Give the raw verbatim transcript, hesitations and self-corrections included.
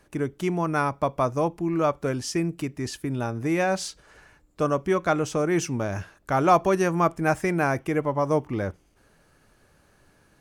κύριο Κίμωνα Παπαδόπουλο από το Ελσίνκι της Φινλανδίας, τον οποίο καλωσορίζουμε. Καλό απόγευμα από την Αθήνα, κύριε Παπαδόπουλε.